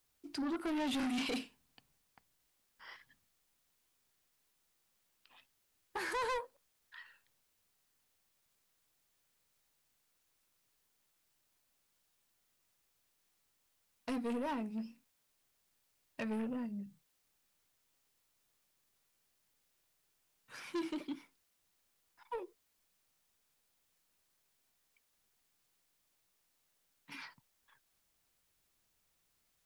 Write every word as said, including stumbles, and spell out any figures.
Tudo que eu já joguei. É verdade. É verdade.